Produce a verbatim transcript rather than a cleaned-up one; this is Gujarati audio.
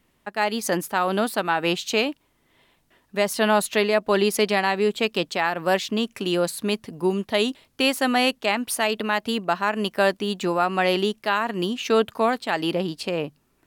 સહકારી સંસ્થાઓનો સમાવેશ છે. વેસ્ટર્ન ઓસ્ટ્રેલિયા પોલીસે જણાવ્યું છે કે ચાર વર્ષની ક્લિયો સ્મિથ ગુમ થઈ તે સમયે કેમ્પ સાઇટમાંથી બહાર નીકળતી જોવા મળેલી કારની શોધખોળ ચાલી રહી છે.